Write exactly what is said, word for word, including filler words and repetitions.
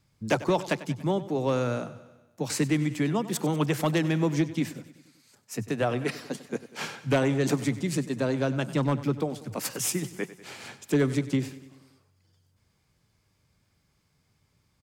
d'accord tactiquement pour, euh, pour s'aider mutuellement, puisqu'on défendait le même objectif. C'était d'arriver à, d'arriver à l'objectif, c'était d'arriver à le maintenir dans le peloton. C'était pas facile, mais c'était l'objectif.